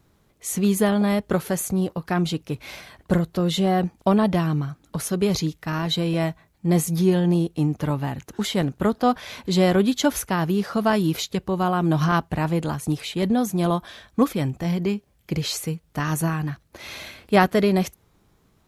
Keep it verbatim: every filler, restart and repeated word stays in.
Svízelné profesní okamžiky, protože ona dáma o sobě říká, že je nezdílný introvert. Už jen proto, že rodičovská výchova jí vštěpovala mnohá pravidla, z nichž jedno znělo: mluv jen tehdy, když jsi tázána. Já tedy nechci